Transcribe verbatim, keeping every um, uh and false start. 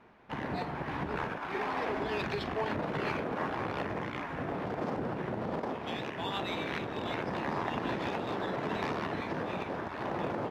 You don't get a win at this point in the game. His body